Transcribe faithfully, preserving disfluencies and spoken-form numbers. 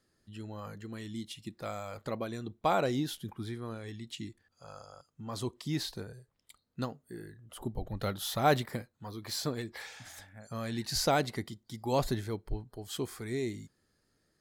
de uma, de uma elite que está trabalhando para isso, inclusive uma elite uh, masoquista, não, desculpa, ao contrário, sádica, masoquista, é uma elite sádica que, que gosta de ver o povo, o povo sofrer e